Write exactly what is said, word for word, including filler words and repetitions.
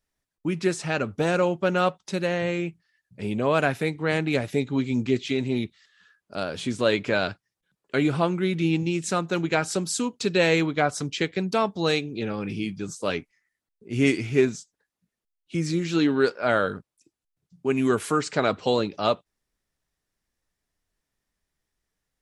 We just had a bed open up today. And you know what? I think, Randy, I think we can get you in here. Uh, she's like, uh, are you hungry? Do you need something? We got some soup today. We got some chicken dumpling, you know, and he just like, he, his, he's usually, re- or when you were first kind of pulling up,